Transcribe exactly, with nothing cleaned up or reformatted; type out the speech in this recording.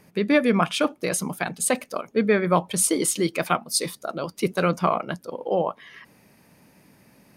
Vi behöver ju matcha upp det som offentlig sektor. Vi behöver vara precis lika framåtsyftande och titta runt hörnet och, och